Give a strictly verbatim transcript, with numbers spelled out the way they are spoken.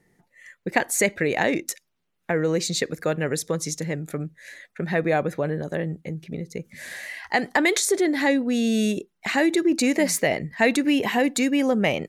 we can't separate out our relationship with God and our responses to him from, from how we are with one another in, in community. And um, I'm interested in how we, how do we do this then? How do we, how do we lament?